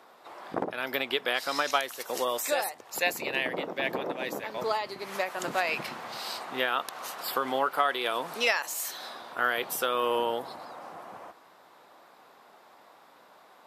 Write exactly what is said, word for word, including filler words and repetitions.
And I'm going to get back on my bicycle. Well, Ceci and I are getting back on the bicycle. I'm glad you're getting back on the bike. Yeah, it's for more cardio. Yes. All right, so